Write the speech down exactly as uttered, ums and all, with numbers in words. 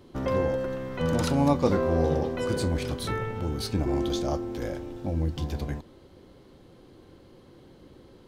もうその中でこう靴も一つ僕好きなものとしてあって思い切って飛び込む。